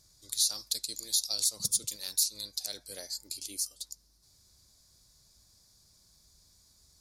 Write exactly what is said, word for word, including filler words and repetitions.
im Gesamtergebnis als auch zu den einzelnen Teilbereichen geliefert.